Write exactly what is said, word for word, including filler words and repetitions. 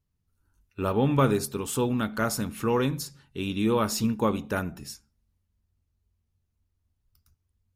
La bomba destrozó una casa en Florence e hirió a cinco habitantes.